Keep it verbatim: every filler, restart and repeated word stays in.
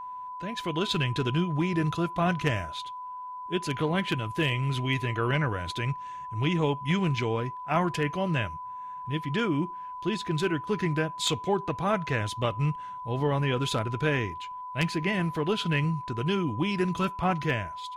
Thanks for listening to the new Weed and Cliff podcast. It's a collection of things we think are interesting, and we hope you enjoy our take on them. And if you do, please consider clicking that Support the Podcast button over on the other side of the page. Thanks again for listening to the new Weed and Cliff podcast.